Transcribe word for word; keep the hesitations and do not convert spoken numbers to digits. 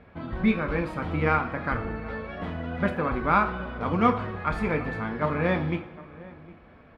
bigarren zatia dakargu. Beste bari ba, lagunok, hasi gaitezen gaur ere mik